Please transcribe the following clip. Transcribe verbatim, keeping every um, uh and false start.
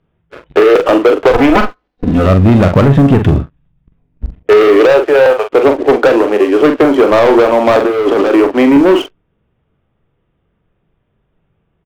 Eh, Alberto Ardila. Señor Ardila, ¿cuál es su inquietud? Eh, gracias, perdón, Juan Carlos. Mire, yo soy pensionado, gano más de dos salarios mínimos.